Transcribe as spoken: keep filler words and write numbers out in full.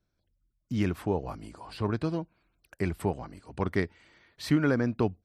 y el fuego amigo. Sobre todo, el fuego amigo. Porque si un elemento